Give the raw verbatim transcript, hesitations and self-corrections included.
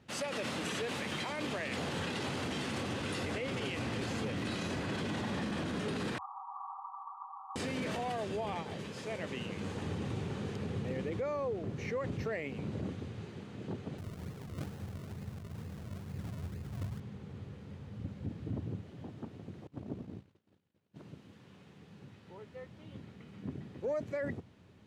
Southern Pacific, Conrail, Canadian Pacific, C R Y, Centerbeam. There they go, short train. four thirteen. four thirteen.